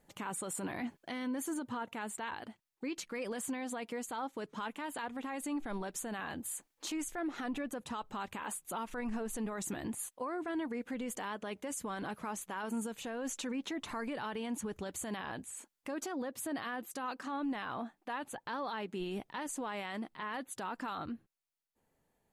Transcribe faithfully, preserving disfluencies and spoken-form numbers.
Podcast listener, and this is a podcast ad. Reach great listeners like yourself with podcast advertising from Libsyn Ads. Choose from hundreds of top podcasts offering host endorsements, or run a reproduced ad like this one across thousands of shows to reach your target audience with Libsyn Ads. Go to libsyn ads dot com now. That's L I B S Y N ads dot com.